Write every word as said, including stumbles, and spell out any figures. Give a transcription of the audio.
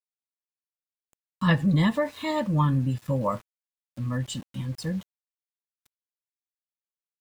"I've never had one before," the merchant answered.